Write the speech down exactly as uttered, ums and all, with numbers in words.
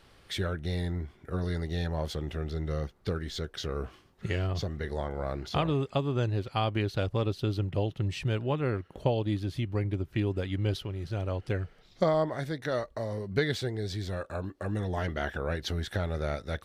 yard gain early in the game all of a sudden turns into thirty-six or yeah. some big long run. So. Other, other than his obvious athleticism, Dalton Schmidt, what other qualities does he bring to the field that you miss when he's not out there? Um, I think uh, uh, biggest thing is he's our, our, our middle linebacker, right? So he's kind of that, that